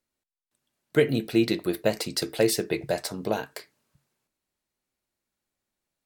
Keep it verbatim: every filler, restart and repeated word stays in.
Brittany pleaded with Betty to place a big bet on black.